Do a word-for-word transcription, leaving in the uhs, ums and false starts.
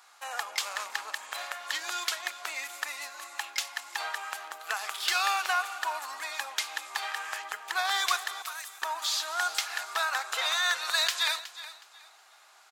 You make me feel like you're not for real. You play with my emotions, but I can't let you